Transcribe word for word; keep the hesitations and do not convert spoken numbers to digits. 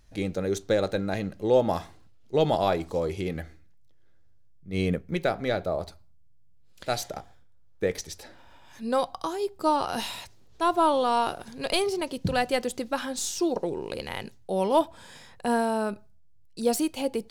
kiintoinen just peilaten näihin loma, loma-aikoihin. Niin mitä mieltä oot tästä tekstistä? No aika tavallaan, no ensinnäkin tulee tietysti vähän surullinen olo, öö, ja sitten heti